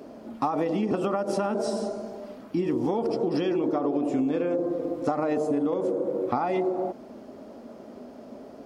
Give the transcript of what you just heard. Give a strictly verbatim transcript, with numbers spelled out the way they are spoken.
Ավելի հզորացած իր ողջ ուժերն ու կարողությունները ծառայեցնելով հայ